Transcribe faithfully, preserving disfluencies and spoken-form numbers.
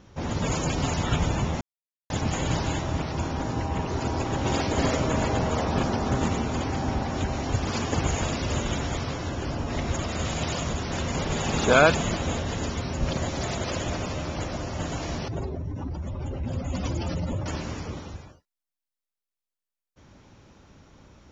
Chad?